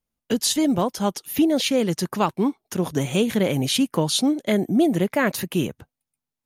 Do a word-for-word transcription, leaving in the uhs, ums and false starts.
Het swimbad had finansjele tekoarten troch de hegere energiekosten en mindere kaartferkeap.